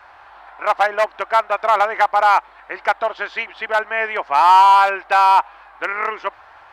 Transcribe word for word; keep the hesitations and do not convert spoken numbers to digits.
Rafaelov tocando atrás, la deja para el catorce, Sipsi va al medio, falta del ruso.